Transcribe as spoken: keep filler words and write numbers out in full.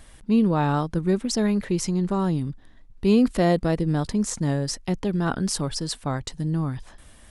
Meanwhile, the rivers are increasing in volume, being fed by the melting snows at their mountain sources far to the north.